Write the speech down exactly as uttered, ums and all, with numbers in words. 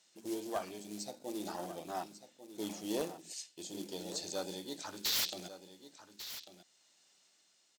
구약이 알려주는 사건이 나오거나 그 이후에 예수님께서 제자들에게 가르치시거나